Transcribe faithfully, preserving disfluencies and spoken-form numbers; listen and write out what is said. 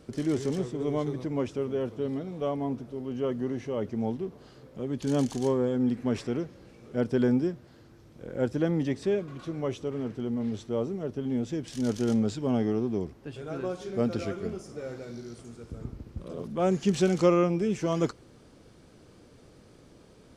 Hatırlıyorsanız o zaman bütün maçları da ertelemenin daha mantıklı olacağı görüşü hakim oldu. Bütün hem kupa ve hem lig maçları ertelendi. Ertelenmeyecekse bütün maçların ertelenmemesi lazım. Erteleniyorsa hepsinin ertelenmesi bana göre de doğru. Teşekkür ederim. Ben teşekkür ederim. Nasıl değerlendiriyorsunuz efendim? Ben kimsenin kararını değil, şu anda